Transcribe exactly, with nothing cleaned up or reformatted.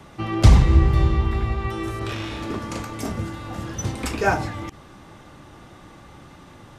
Gel.